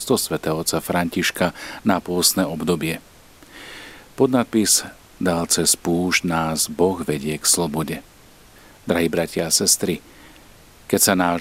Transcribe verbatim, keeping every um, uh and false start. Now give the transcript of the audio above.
svätého otca Františka na pôstne obdobie. Podnadpis dal cez púšť nás Boh vedie k slobode. Drahí bratia a sestry, keď sa náš